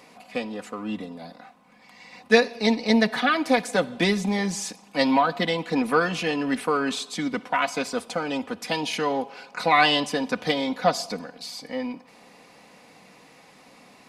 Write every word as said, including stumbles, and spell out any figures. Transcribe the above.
Kenya, for reading that. The, in, in the context of business and marketing, conversion refers to the process of turning potential clients into paying customers. And